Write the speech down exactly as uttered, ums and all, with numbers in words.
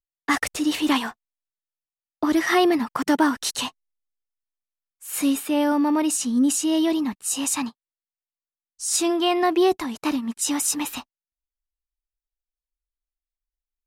アクティリフィラよ。オルハイムの言葉を聞け。水星を守りし古よりの知恵者に、瞬間の美へと至る道を示せ。